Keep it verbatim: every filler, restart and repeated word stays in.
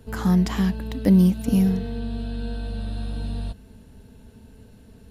contact beneath you.